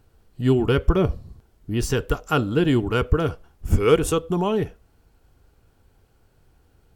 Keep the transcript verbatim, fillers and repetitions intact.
Jordeple. Vi setter aller jordeple før syttende mai.